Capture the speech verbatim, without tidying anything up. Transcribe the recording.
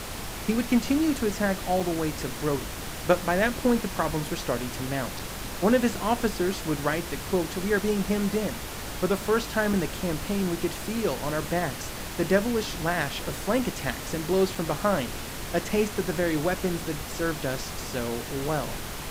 He would continue to attack all the way to Brody, but by that point the problems were starting to mount. One of his officers would write that, quote, "We are being hemmed in. For the first time in the campaign we could feel on our backs the devilish lash of flank attacks and blows from behind, a taste of the very weapons that served us so well."